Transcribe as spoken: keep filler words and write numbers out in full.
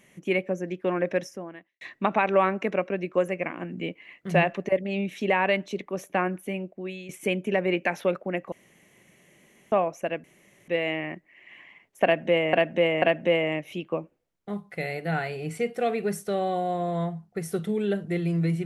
Sentire cosa dicono le persone, ma parlo anche proprio di cose grandi, cioè Mh-mh. potermi infilare in circostanze in cui senti la verità su alcune co so, sarebbe sarebbe sarebbe sarebbe figo. Okay, dai, se trovi questo questo tool dell'invisi